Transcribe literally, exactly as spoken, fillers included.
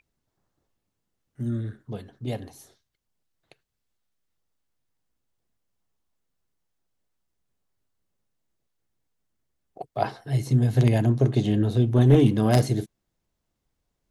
Mm, bueno, viernes. Ah, ahí sí me fregaron porque yo no soy bueno y no voy a decir